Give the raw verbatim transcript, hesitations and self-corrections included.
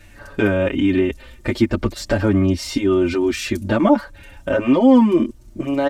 э, или какие-то потусторонние силы, живущие в домах, но, на,